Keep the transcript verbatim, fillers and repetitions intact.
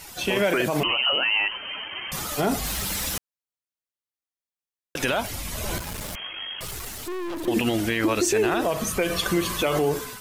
Şey ver tamam. Ha? Hadi la. Odun ol bey varı sen ha? Hapisten çıkmış Cago.